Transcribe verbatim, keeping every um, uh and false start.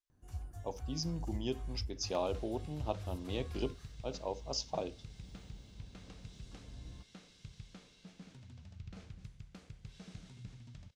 Auf diesem gummierten Spezialboden hat man mehr Grip als auf Asphalt.